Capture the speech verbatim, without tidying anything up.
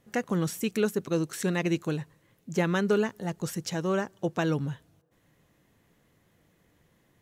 con los ciclos de producción agrícola, llamándola la cosechadora o paloma.